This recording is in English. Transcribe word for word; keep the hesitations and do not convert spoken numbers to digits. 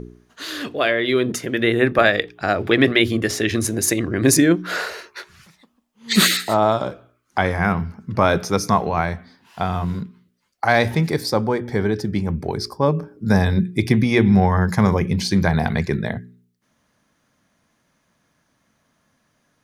Why, are you intimidated by uh, women making decisions in the same room as you? uh, I am, but that's not why. Um, I think if Subway pivoted to being a boys' club, then it could be a more kind of like interesting dynamic in there.